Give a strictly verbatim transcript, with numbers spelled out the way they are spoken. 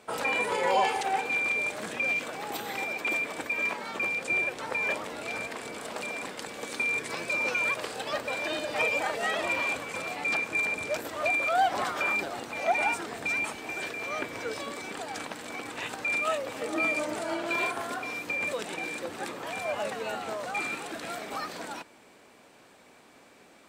ありがとう。